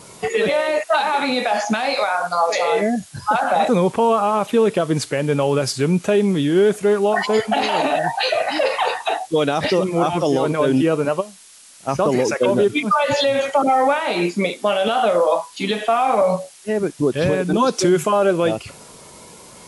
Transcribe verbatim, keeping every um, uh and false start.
Yeah, it's like having your best mate around all the time. Yeah. I don't know, Paul. I feel like I've been spending all this Zoom time with you throughout lockdown. Going after, after lockdown here than ever. After lockdown, do you guys live far away from one another, or do you live far? Or? Yeah, but what, uh, not too far. Like,